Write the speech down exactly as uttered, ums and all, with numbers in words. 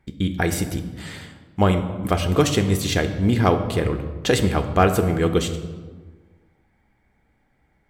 i I C T. Moim waszym gościem jest dzisiaj Michał Kierul. Cześć Michał, bardzo mi miło gościć.